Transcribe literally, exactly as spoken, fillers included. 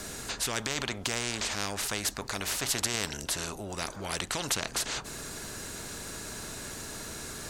So I'd be able to gauge how Facebook kind of fitted in to all that wider context.